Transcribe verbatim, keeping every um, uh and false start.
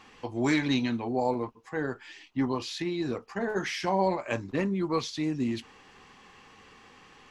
of wailing in the wall of prayer, you will see the prayer shawl, and then you will see these